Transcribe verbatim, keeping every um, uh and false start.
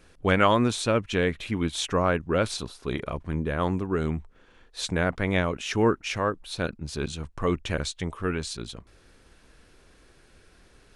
When on the subject, he would stride restlessly up and down the room, snapping out short, sharp sentences of protest and criticism.